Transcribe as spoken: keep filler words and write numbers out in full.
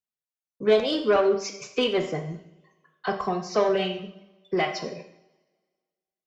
Rennie wrote Stevenson a consoling letter.